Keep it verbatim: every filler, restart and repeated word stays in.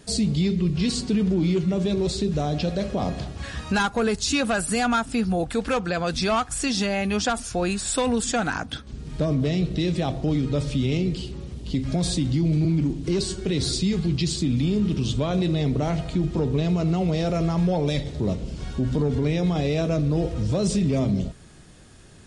conseguido distribuir na velocidade adequada. Na coletiva, Zema afirmou que o problema de oxigênio já foi solucionado. Também teve apoio da FIENG, que conseguiu um número expressivo de cilindros. Vale lembrar que o problema não era na molécula, o problema era no vasilhame.